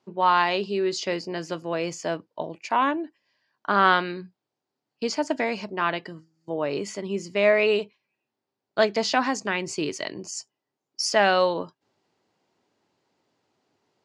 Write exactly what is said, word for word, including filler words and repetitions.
why he was chosen as the voice of Ultron. Um, he just has a very hypnotic voice, and he's very, like, the show has nine seasons. So